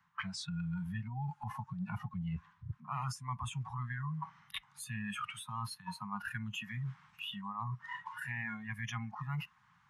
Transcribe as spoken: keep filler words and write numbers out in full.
classe euh, vélo au Fauconnier, à Fauconnier. Ah, c'est ma passion pour le vélo, c'est surtout ça, c'est, ça m'a très motivé. Puis voilà, après il euh, y avait déjà mon cousin